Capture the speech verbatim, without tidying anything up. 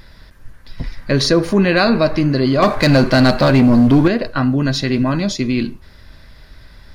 El seu funeral va tenir lloc en el tanatori Mondúber amb una cerimònia civil.